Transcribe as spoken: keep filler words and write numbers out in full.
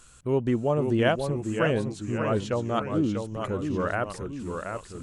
There will be one of the absent friends whom I shall not lose because you are absent.